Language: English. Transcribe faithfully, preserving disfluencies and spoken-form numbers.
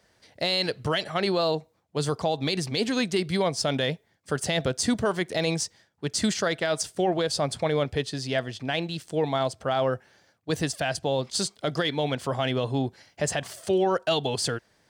And Brent Honeywell was recalled, made his major league debut on Sunday for Tampa. Two perfect innings with two strikeouts, four whiffs on twenty-one pitches. He averaged ninety-four miles per hour with his fastball. It's just a great moment for Honeywell, who has had four elbow surgeries.